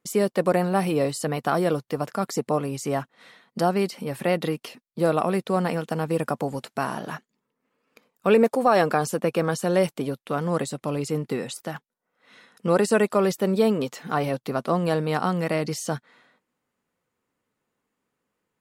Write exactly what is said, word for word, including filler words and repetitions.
Göteborgin lähiöissä meitä ajeluttivat kaksi poliisia, David ja Fredrik, joilla oli tuona iltana virkapuvut päällä. Olimme kuvaajan kanssa tekemässä lehtijuttua nuorisopoliisin työstä. Nuorisorikollisten jengit aiheuttivat ongelmia Angeredissa